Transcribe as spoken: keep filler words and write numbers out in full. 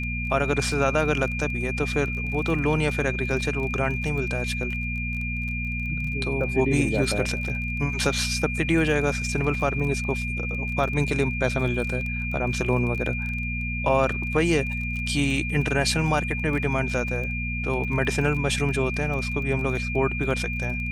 और अगर उससे ज़्यादा अगर लगता भी है तो फिर वो तो लोन या फिर एग्रीकल्चर वो ग्रांट नहीं मिलता है आजकल, तो वो भी यूज़ कर सकते हैं। सब सब्सिडी हो जाएगा, सस्टेनेबल फार्मिंग, इसको फार्मिंग के लिए पैसा मिल जाता है आराम से, लोन वगैरह। और वही है कि इंटरनेशनल मार्केट में भी डिमांड ज़्यादा है, तो मेडिसिनल मशरूम जो होते हैं ना उसको भी हम लोग एक्सपोर्ट भी कर सकते हैं।